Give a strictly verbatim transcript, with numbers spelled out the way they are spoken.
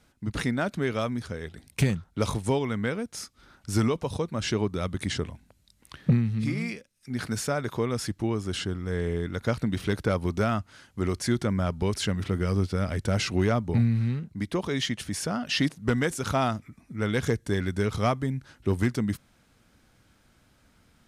מבחינת מרב מיכאלי, כן. לחבור למרץ, זה לא פחות מאשר הודעה בכישלון. Mm-hmm. היא נכנסה לכל הסיפור הזה של לקחת מפלגת העבודה ולהוציא אותה מהבוץ שהמפלגה הזאת הייתה שרויה בו, mm-hmm. מתוך איזושהי תפיסה שהיא באמת צריכה ללכת לדרך רבין, להוביל את המפלגה,